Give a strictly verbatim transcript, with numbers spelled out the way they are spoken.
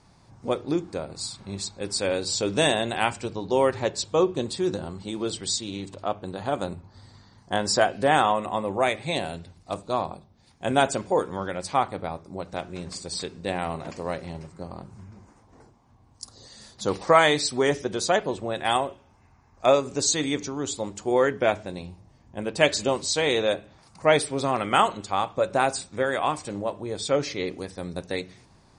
what Luke does. It says, "So then, after the Lord had spoken to them, he was received up into heaven and sat down on the right hand of God." And that's important. We're going to talk about what that means to sit down at the right hand of God. So Christ with the disciples went out of the city of Jerusalem toward Bethany. And the texts don't say that Christ was on a mountaintop, but that's very often what we associate with him, that they